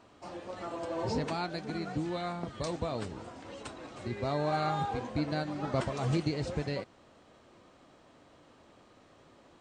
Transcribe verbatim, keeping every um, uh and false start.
S M A Negeri dua Bau-Bau di bawah pimpinan Bapak Lahidi S P D